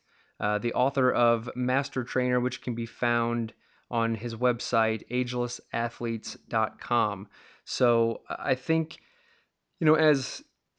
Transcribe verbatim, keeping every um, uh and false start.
uh, the author of Master Trainer, which can be found on his website, ageless athletes dot com. So I think, you know, as